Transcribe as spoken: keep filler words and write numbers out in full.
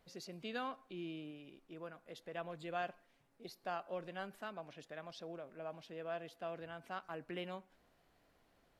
ese sentido y, y bueno, esperamos llevar esta ordenanza, vamos, esperamos seguro, la vamos a llevar esta ordenanza al Pleno